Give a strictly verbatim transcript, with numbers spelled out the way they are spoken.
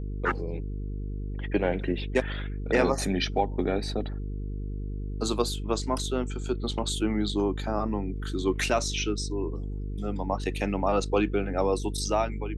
Also ich bin eigentlich ja, äh, ja, ziemlich sportbegeistert. Also was, was machst du denn für Fitness? Machst du irgendwie so, keine Ahnung, so klassisches, so, ne, man macht ja kein normales Bodybuilding, aber sozusagen Bodybuilding?